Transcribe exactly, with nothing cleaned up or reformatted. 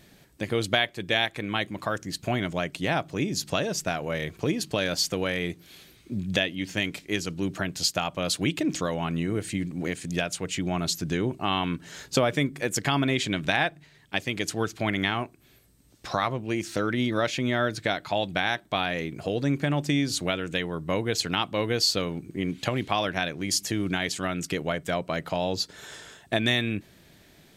That goes back to Dak and Mike McCarthy's point of like, yeah, please play us that way. Please play us the way that you think is a blueprint to stop us. We can throw on you if you if that's what you want us to do. Um, so I think it's a combination of that. I think it's worth pointing out probably thirty rushing yards got called back by holding penalties, whether they were bogus or not bogus. So you know, Tony Pollard had at least two nice runs get wiped out by calls. And then